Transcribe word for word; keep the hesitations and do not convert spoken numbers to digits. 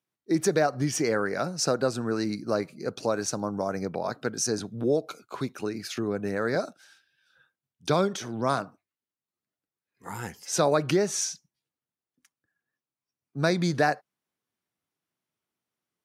It's about this area, so it doesn't really like apply to someone riding a bike, but it says walk quickly through an area. Don't run. Right. So I guess maybe that